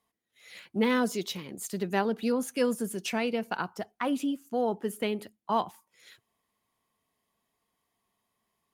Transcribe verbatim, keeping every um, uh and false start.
Now's your chance to develop your skills as a trader for up to eighty-four percent off.